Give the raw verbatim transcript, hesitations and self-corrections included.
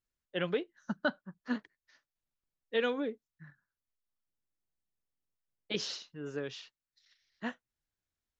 Eu não vi. Eu não vi. Ixi, Jesus.